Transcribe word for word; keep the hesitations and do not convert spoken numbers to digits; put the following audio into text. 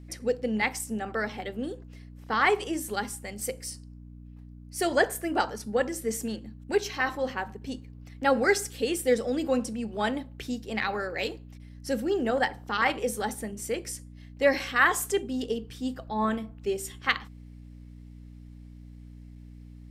with the next number ahead of me, five is less than six. So let's think about this. What does this mean? Which half will have the peak? Now, worst case, there's only going to be one peak in our array. So if we know that five is less than six, there has to be a peak on this half.